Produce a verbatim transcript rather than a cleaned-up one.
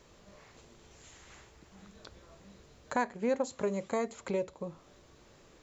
как вирус проникает в клетку